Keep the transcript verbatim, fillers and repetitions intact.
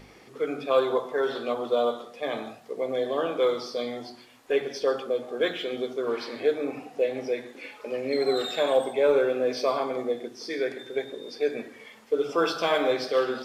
couldn't tell you what pairs of numbers add up to ten, but when they learned those things, they could start to make predictions. If there were some hidden things, they, and they knew there were ten altogether, and they saw how many they could see, they could predict what was hidden. For the first time, they started